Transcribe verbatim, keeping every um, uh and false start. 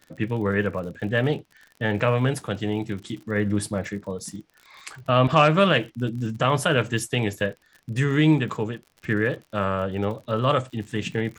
people worried about the pandemic and governments continuing to keep very loose monetary policy. Um, however, like the, the downside of this thing is that during the COVID period, uh, you know, a lot of inflationary